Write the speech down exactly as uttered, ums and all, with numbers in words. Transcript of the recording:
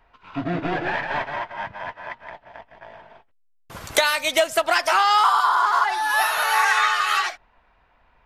Cha cái dân sắp ra trời.